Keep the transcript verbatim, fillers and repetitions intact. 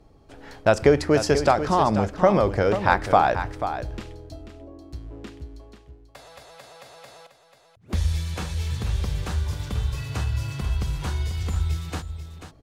That's go to assist dot com with promo code hack five.